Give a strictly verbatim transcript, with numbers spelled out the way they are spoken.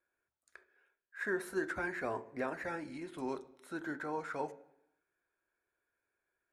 是四川省凉山彝族自治州首府。